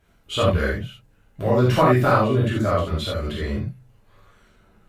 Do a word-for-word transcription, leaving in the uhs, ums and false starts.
some days, more than twenty thousand in two thousand seventeen.